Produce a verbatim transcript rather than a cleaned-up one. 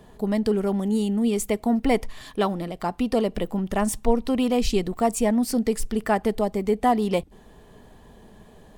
Documentul României nu este complet. La unele capitole, precum transporturile și educația, nu sunt explicate toate detaliile.